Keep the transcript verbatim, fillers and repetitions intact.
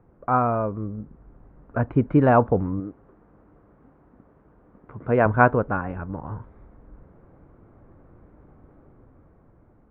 อาทิตย์ที่แล้วผมผมพยายามฆ่าตัวตายครับหมอ